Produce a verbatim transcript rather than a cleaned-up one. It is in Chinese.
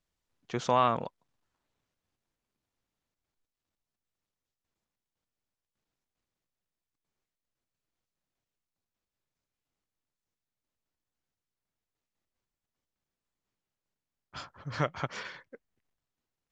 就算了。